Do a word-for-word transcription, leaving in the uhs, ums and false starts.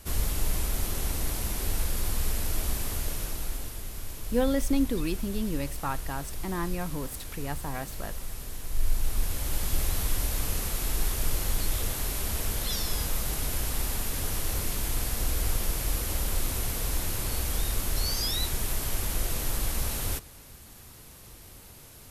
You're listening to Rethinking U X Podcast, and I'm your host, Priya Saraswat.